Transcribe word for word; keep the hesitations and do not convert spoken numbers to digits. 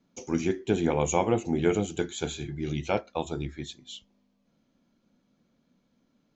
als projectes i a les obres millores d'accessibilitat als edificis.